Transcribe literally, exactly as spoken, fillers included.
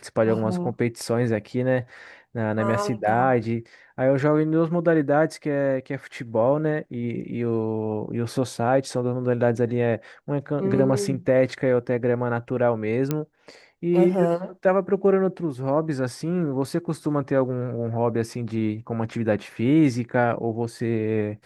participar de algumas Aham. competições aqui, né, na, na minha Ah, legal. cidade. Aí eu jogo em duas modalidades, que é, que é futebol, né, e, e o, e o society, são duas modalidades ali, é, uma é can- grama Hum, sintética e outra é grama natural mesmo. E eu aham. tava procurando outros hobbies, assim, você costuma ter algum um hobby, assim, de, como atividade física, ou você